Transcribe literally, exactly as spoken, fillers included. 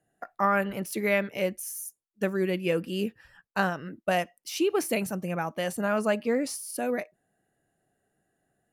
on Instagram, it's The Rooted Yogi. Um, but she was saying something about this, and I was like, you're so right.